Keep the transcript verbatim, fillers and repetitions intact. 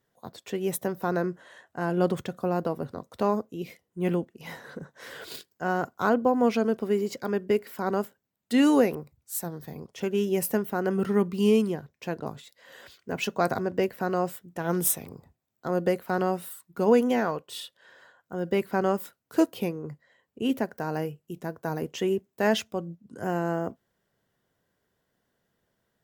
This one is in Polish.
Czy jestem fanem lodów czekoladowych. No, kto ich nie lubi? Albo możemy powiedzieć I'm a big fan of doing something, czyli jestem fanem robienia czegoś. Na przykład I'm a big fan of dancing. I'm a big fan of going out. I'm a big fan of cooking. I tak dalej, i tak dalej. Czyli też pod, e,